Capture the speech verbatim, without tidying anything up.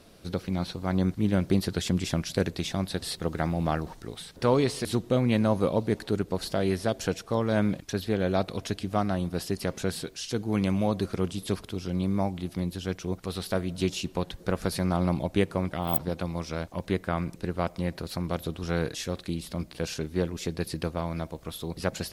z dofinansowaniem milion pięćset osiemdziesiąt cztery tysiące z programu Maluch Plus. To jest zupełnie nowy obiekt, który powstaje za przedszkolem. Przez wiele lat oczekiwana inwestycja przez szczególnie młodych rodziców, którzy nie mogli w Międzyrzeczu pozostawić dzieci pod profesjonalną opieką, a wiadomo, że opieka prywatnie to są bardzo duże środki i stąd też wielu się decydowało na po prostu zaprzestanie